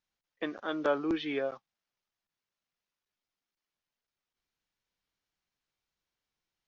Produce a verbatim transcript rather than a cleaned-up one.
In Andalusia.